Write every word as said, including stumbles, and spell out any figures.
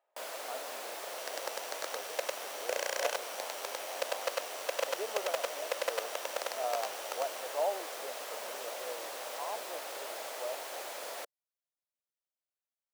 then we're going to answer uh, what has always been for me a very complicated question.